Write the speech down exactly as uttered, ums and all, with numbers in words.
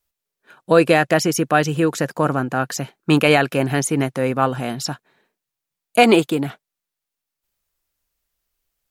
Oikea käsi sipaisi hiukset korvan taakse, minkä jälkeen hän sinetöi valheensa. En ikinä.